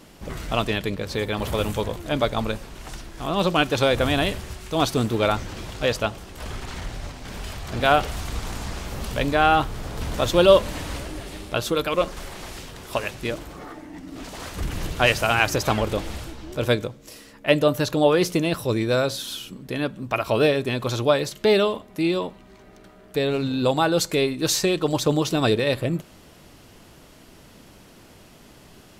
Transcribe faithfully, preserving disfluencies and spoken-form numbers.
Ahora no tiene trinket, si le queremos joder un poco. Ven para acá, hombre. Vamos a ponerte eso ahí también, ahí. Tomas tú en tu cara. Ahí está. Venga. Venga. Para el suelo. Para el suelo, cabrón. Joder, tío. Ahí está, este está muerto. Perfecto. Entonces, como veis, tiene jodidas. Tiene para joder, tiene cosas guays. Pero, tío. Pero lo malo es que yo sé cómo somos la mayoría de gente.